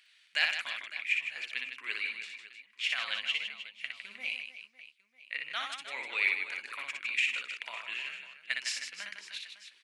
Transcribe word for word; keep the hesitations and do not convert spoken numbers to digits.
That contribution has been brilliant, challenging, and humane, and not more wayward than the contribution of the partisan and the sentimentalist.